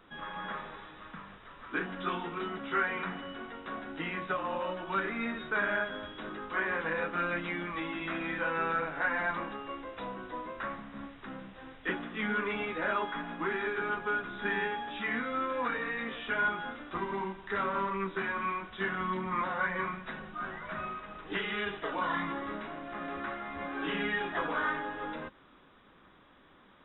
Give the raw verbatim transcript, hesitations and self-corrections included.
Little blue train, he's always there whenever you need a hand. If you need help with a situation, who comes into mind? He's the one, he's the one.